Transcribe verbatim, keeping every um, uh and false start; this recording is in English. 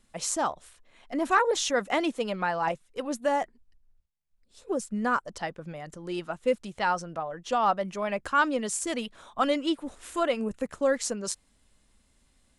myself. And if I was sure of anything in my life, it was that he was not the type of man to leave a fifty thousand dollar job and join a communist city on an equal footing with the clerks in the